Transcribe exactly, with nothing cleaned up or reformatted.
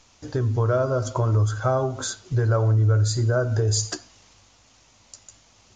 Temporadas con los Hawks de la Universidad de St.